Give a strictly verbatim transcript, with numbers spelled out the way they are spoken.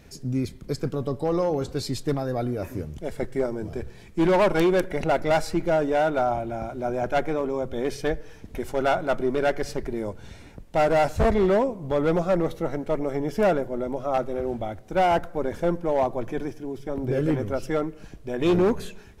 este protocolo o este sistema de validación. Efectivamente. Vale. Y luego River, que es la clásica ya, la, la, la de ataque W P S, que fue la, la primera que se creó. Para hacerlo, volvemos a nuestros entornos iniciales, volvemos a tener un backtrack, por ejemplo, o a cualquier distribución de, de penetración Linux. de Linux,